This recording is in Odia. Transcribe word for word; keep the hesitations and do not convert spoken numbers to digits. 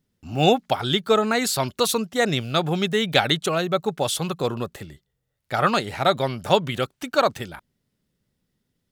ମୁଁ ପାଲିକରନାଇ ସନ୍ତସନ୍ତିଆ ନିମ୍ନଭୂମି ଦେଇ ଗାଡ଼ି ଚଳାଇବାକୁ ପସନ୍ଦ କରୁନଥିଲି କାରଣ ଏହାର ଗନ୍ଧ ବିରକ୍ତିକର ଥିଲା।